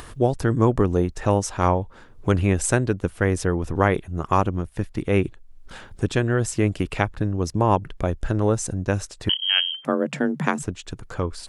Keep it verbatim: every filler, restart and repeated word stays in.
Walter Moberly tells how, when he ascended the Fraser with Wright in the autumn of fifty-eight, the generous Yankee captain was mobbed by penniless and destitute for return passage to the coast.